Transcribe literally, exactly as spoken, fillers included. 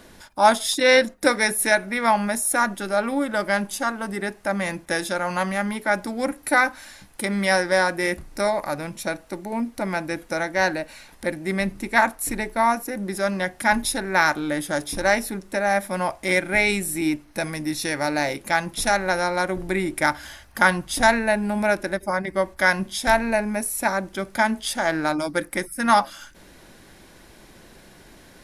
Ho scelto che se arriva un messaggio da lui lo cancello direttamente. C'era una mia amica turca che mi aveva detto ad un certo punto, mi ha detto Rachele, per dimenticarsi le cose bisogna cancellarle, cioè ce l'hai sul telefono, erase it, mi diceva lei, cancella dalla rubrica, cancella il numero telefonico, cancella il messaggio, cancellalo perché sennò